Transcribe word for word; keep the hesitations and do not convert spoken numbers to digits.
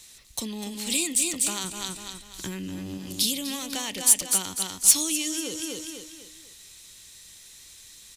このフレンズとかあのギルモアガールズとかそういう